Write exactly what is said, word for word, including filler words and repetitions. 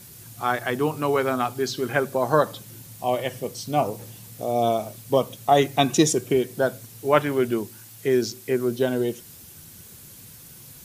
I, I don't know whether or not this will help or hurt our efforts now, uh, but I anticipate that what it will do is it will generate